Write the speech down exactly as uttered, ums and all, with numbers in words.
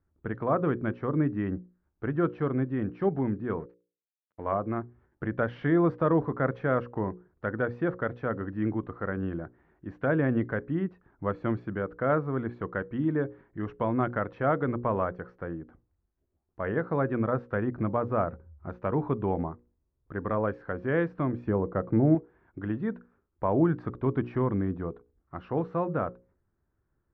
Прикладывать на черный день. Придет черный день, что будем делать? Ладно. Притащила старуха корчашку, тогда все в корчагах деньгу-то хоронили. И стали они копить, во всем себе отказывали, все копили, и уж полна корчага на палатях стоит. Поехал один раз старик на базар, а старуха дома. Прибралась с хозяйством, села к окну, глядит, по улице кто-то черный идет, а шел солдат.